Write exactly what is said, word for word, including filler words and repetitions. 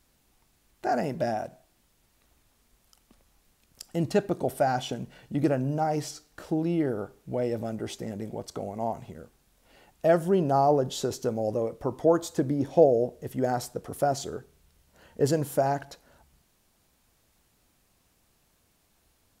That ain't bad. In typical fashion, you get a nice, clear way of understanding what's going on here. Every knowledge system, although it purports to be whole, if you ask the professor, is in fact